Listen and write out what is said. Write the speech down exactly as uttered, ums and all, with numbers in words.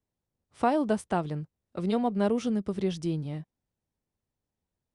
Файл доставлен, в нем обнаружены повреждения.